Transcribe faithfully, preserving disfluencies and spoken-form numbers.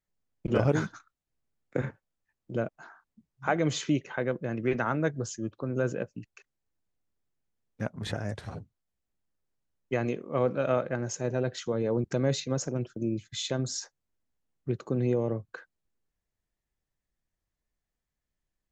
لا. جوهري. لا. حاجة مش فيك، حاجة يعني بعيدة عنك بس بتكون لازقة فيك. لا مش عارف. يعني أو آه، يعني أسهلها لك شوية، وأنت ماشي مثلا في ال- في الشمس بتكون هي وراك.